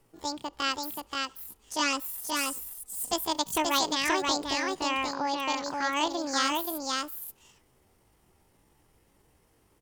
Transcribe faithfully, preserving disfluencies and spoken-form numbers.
think that that's, think that that's just, just specific to right now. I think things are always going to be hard, and yes, and yes.